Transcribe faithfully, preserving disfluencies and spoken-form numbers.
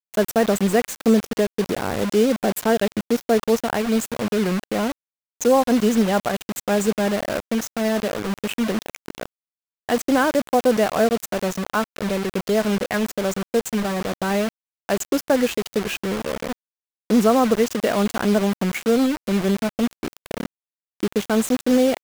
Seit zweitausendsechs kommentiert er für die A R D bei zahlreichen Fußball-Großereignissen und Olympia, so auch in diesem Jahr beispielsweise bei der Eröffnungsfeier der Olympischen Winterspiele. Als Finalreporter der Euro zweitausendacht und der legendären W M zweitausendvierzehn war er dabei, als Fußballgeschichte geschrieben wurde. Im Sommer berichtete er unter anderem vom Schwimmen, im Winter vom Skispringen. Die Vierschanzentournee